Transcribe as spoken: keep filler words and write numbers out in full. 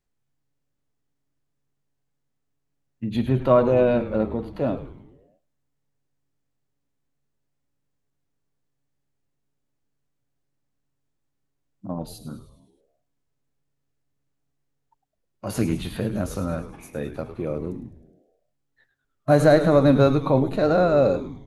E de Vitória era quanto tempo? Nossa. Nossa, que diferença, né? Isso daí tá pior. Mas aí tava lembrando como que era.